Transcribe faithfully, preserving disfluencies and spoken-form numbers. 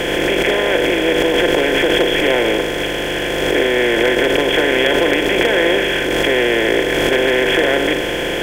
política y de consecuencia social. Eh, la irresponsabilidad política es que desde ese ámbito